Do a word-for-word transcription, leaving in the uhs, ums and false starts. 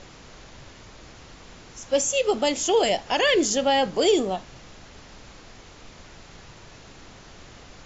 Спасибо большое, оранжевое было.